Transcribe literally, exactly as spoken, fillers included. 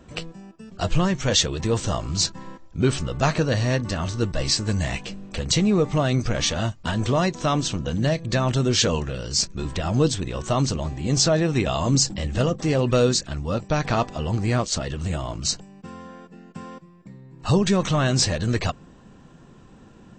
Apply pressure with your thumbs. Move from the back of the head down to the base of the neck. Continue applying pressure and glide thumbs from the neck down to the shoulders. Move downwards with your thumbs along the inside of the arms, envelop the elbows and work back up along the outside of the arms. Hold your client's head in the cup.